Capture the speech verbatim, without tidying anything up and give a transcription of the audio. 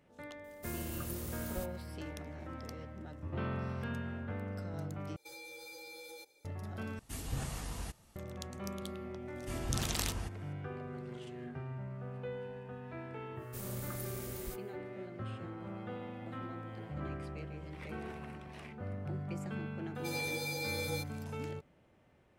Rosy one hundred, mag-Caldi. Tinan ko lang siya. Baka mabutan ako na experience kaya umpisa ko po ng ulit.